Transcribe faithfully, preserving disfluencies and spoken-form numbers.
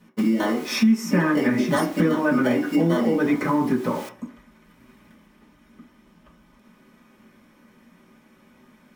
She sang and she spilled lemonade all over the countertop.